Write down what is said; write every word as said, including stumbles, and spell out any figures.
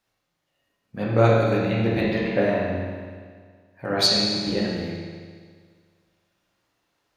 Member of an independent band, harassing the enemy.